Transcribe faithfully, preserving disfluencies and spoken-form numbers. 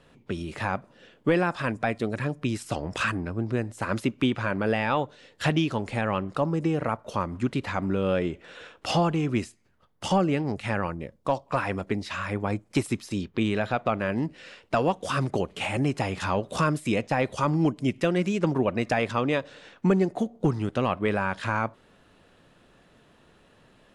ปีครับเวลาผ่านไปจนกระทั่งปีสองพันนะเพื่อนๆสามสิบปีผ่านมาแล้วคดีของแครอนก็ไม่ได้รับความยุติธรรมเลยพ่อเดวิสพ่อเลี้ยงของแครอนเนี่ยก็กลายมาเป็นชายวัยเจ็ดสิบสี่ปีแล้วครับตอนนั้นแต่ว่าความโกรธแค้นในใจเขาความเสียใจความหงุดหงิดเจ้าหน้าที่ตำรวจในใจเขาเนี่ยมันยังคุกกุ่นอยู่ตลอดเวลาครับ